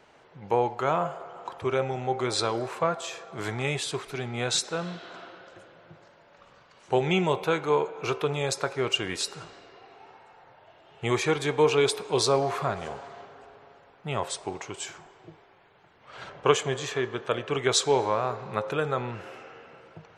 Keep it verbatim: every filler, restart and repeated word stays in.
Boga, któremu mogę zaufać w miejscu, w którym jestem, pomimo tego, że to nie jest takie oczywiste. Miłosierdzie Boże jest o zaufaniu, nie o współczuciu. Prośmy dzisiaj, by ta liturgia słowa na tyle nam